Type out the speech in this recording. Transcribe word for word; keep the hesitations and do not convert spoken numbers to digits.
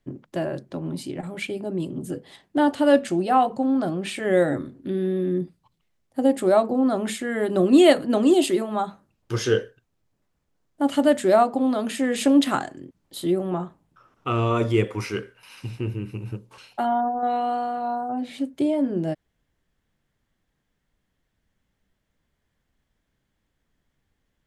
的东西，然后是一个名字。那它的主要功能是，嗯，它的主要功能是农业农业使用吗？不是，那它的主要功能是生产使用吗？呃，也不是，啊，是电的。